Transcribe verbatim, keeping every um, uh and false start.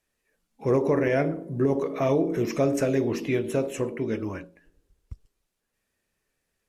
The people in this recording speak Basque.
Orokorrean, blog hau euskaltzale guztiontzat sortu genuen.